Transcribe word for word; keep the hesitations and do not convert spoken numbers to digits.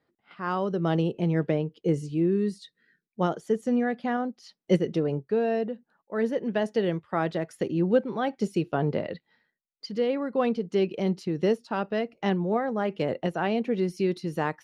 how the money in your bank is used while it sits in your account. Is it doing good, or is it invested in projects that you wouldn't like to see funded? Today, we're going to dig into this topic and more like it as I introduce you to Zach